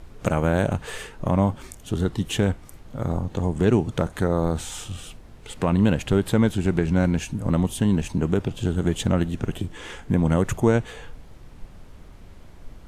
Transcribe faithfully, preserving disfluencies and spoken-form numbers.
pravé. A ono, co se týče toho viru, tak s, s planými neštovicemi, což je běžné dnešní, onemocnění dnešní doby, protože se většina lidí proti němu neočkuje,